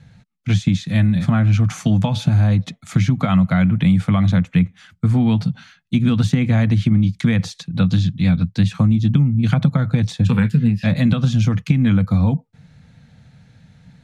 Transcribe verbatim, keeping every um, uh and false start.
Precies, en vanuit een soort volwassenheid verzoeken aan elkaar doet en je verlangens uitspreekt. Bijvoorbeeld, ik wil de zekerheid dat je me niet kwetst. Dat is, ja, dat is gewoon niet te doen. Je gaat elkaar kwetsen. Zo werkt het niet. En dat is een soort kinderlijke hoop.